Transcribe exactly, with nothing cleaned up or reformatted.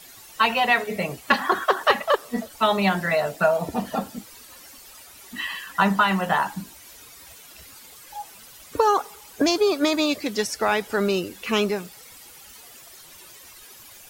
I get everything. Just call me Andrea, so I'm fine with that. Well, maybe maybe you could describe for me kind of